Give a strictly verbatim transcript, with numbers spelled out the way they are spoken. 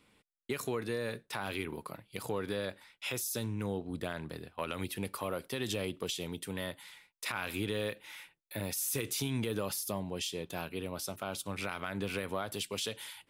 یه خورده تغییر بکنه، یه خورده حس نو بودن بده. حالا میتونه کاراکتر جدید باشه، میتونه تغییر ستینگ داستان باشه، تغییر مثلا فرض کن روند روایتش باشه.